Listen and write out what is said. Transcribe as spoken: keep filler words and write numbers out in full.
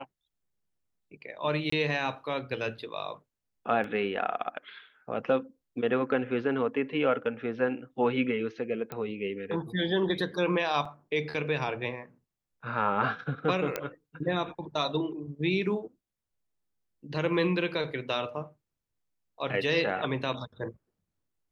ठीक है, और ये है आपका गलत जवाब। अरे यार, मतलब मेरे को कंफ्यूजन होती थी और कंफ्यूजन हो ही गई, उससे गलत हो ही गई मेरे को। कंफ्यूजन के चक्कर में आप एक कर पे हार गए हैं। हाँ। पर मैं आपको बता दूं, वीरू धर्मेंद्र का किरदार था और जय अच्छा। अमिताभ बच्चन।